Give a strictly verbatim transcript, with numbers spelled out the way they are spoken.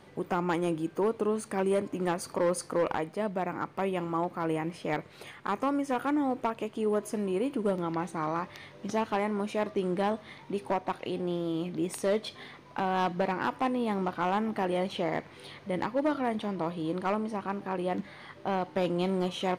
utamanya gitu. Terus kalian tinggal scroll-scroll aja barang apa yang mau kalian share. Atau misalkan mau pakai keyword sendiri juga nggak masalah. Misal kalian mau share, tinggal di kotak ini di search uh, barang apa nih yang bakalan kalian share. Dan aku bakalan contohin kalau misalkan kalian uh, pengen nge-share